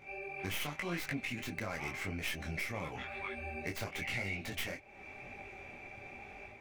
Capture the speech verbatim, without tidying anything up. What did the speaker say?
The shuttle is computer-guided from Mission Control. It's up to Kane to check